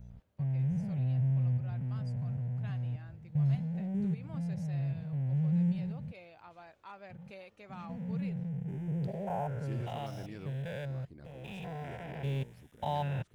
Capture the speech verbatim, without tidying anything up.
porque solía colaborar más con Ucrania antiguamente, tuvimos ese un poco de miedo que a ver, a ver qué, qué va a ocurrir. Sí, estaban de miedo, imagina cómo se los ucranianos